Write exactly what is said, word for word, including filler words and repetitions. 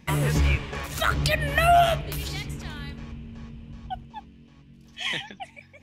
You fucking noob!